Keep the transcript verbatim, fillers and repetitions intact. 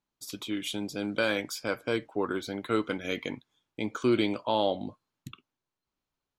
Institutions and banks have headquarters in Copenhagen, including Alm.